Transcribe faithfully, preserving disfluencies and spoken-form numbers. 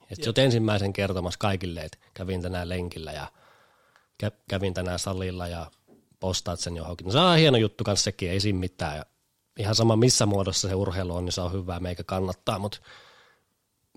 Ja sä oot ensimmäisen kertomassa kaikille, että kävin tänään lenkillä ja kä- kävin tänään salilla ja postaat sen johonkin. No se on hieno juttu kanssa sekin, ei siinä mitään. Ja ihan sama missä muodossa se urheilu on, niin se on hyvää, meikä kannattaa, mutta